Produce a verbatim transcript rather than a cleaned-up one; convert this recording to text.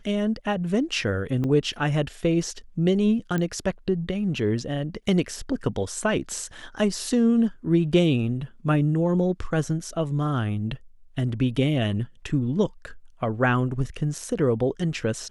and adventure in which I had faced many unexpected dangers and inexplicable sights, I soon regained my normal presence of mind and began to look around with considerable interest.